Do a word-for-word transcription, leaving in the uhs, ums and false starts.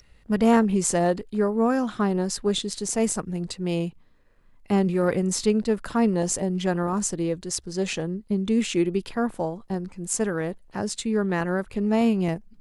"Madame," he said, "your Royal Highness wishes to say something to me, and your instinctive kindness and generosity of disposition induce you to be careful and considerate as to your manner of conveying it.